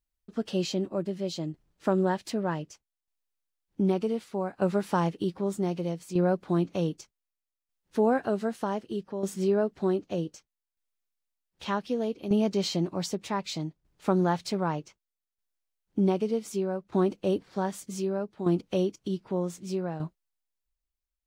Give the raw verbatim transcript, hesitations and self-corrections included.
multiplication or division, from left to right. Negative four over five equals negative zero point eight. four over five equals zero point eight. Calculate any addition or subtraction, from left to right. Negative zero point eight plus zero point eight equals zero.